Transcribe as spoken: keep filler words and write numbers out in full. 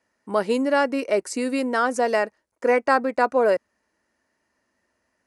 महिंद्रा दी XUV ना जाल्यार Creta beta पळय.